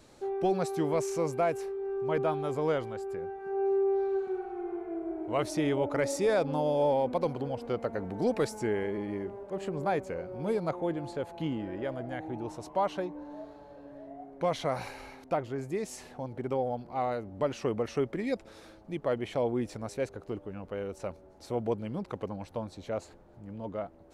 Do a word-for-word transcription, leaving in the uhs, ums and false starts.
полностью воссоздать Майдан Незалежности во всей его красе, но потом подумал, что это как бы глупости. И, в общем, знаете, мы находимся в Киеве. Я на днях виделся с Пашей. Паша также здесь, он передал вам большой-большой привет и пообещал выйти на связь, как только у него появится свободная минутка, потому что он сейчас немного